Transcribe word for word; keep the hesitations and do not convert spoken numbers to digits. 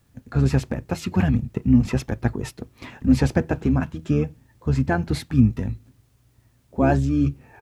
cosa si aspetta? Sicuramente non si aspetta questo, non si aspetta tematiche così tanto spinte, quasi